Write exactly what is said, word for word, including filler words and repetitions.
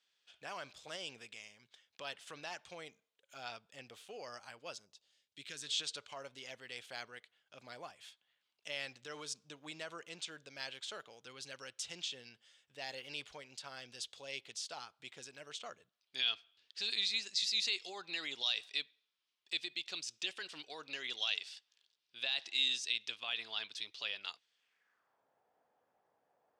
Now I'm playing the game, but from that point uh, and before, I wasn't, because it's just a part of the everyday fabric of my life. And there was we never entered the magic circle. There was never a tension that at any point in time this play could stop, because it never started. Yeah. So you, you say ordinary life. It, if it becomes different from ordinary life, that is a dividing line between play and not.